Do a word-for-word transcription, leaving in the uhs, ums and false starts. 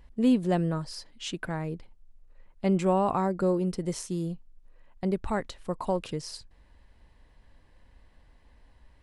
"Leave Lemnos," she cried, "and draw Argo into the sea, and depart for Colchis."